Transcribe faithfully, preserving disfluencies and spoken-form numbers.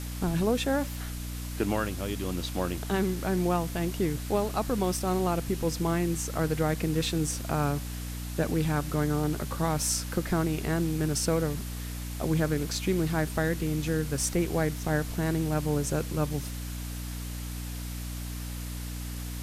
Uh, hello, Sheriff. Good morning. How are you doing this morning? I'm I'm well, thank you. Well, uppermost on a lot of people's minds are the dry conditions uh, that we have going on across Cook County and Minnesota. Uh, we have an extremely high fire danger. The statewide fire planning level is at level